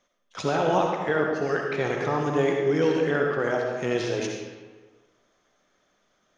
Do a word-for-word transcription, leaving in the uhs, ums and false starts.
Klawock Airport can accommodate wheeled aircraft and is a